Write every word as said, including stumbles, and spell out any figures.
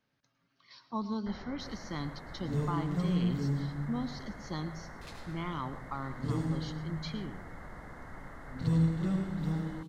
Although the first ascent took five days, most ascents now are accomplished in two.